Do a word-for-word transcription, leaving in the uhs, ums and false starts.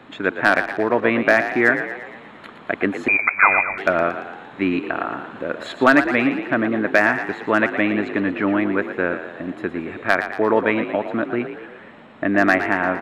to the pataportal vein back here. I can see uh, the, uh, the splenic vein coming in the back. The splenic vein is going to join with the, into the hepatic portal vein ultimately. And then I have